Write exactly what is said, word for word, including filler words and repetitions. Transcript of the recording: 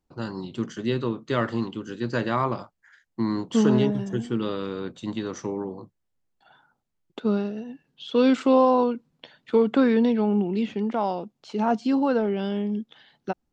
那你就直接都第二天你就直接在家了，嗯，瞬间就失对。去了经济的收入。对，所以说就是对于那种努力寻找其他机会的人